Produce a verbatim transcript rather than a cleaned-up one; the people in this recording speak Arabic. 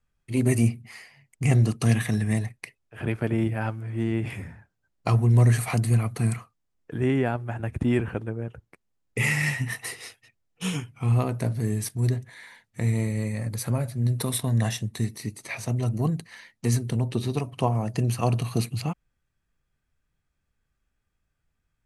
غريبة دي. جامدة الطايرة، خلي بالك. غريبة ليه يا عم؟ في ايه؟ أول مرة أشوف حد بيلعب طايرة. ليه يا عم؟ احنا كتير، خلي بالك. اه، طب اسمه ده. آه انا سمعت ان انت اصلا عشان ت- ت- تتحسب لك بوند لازم تنط تضرب وتقع تلمس ارض الخصم، صح؟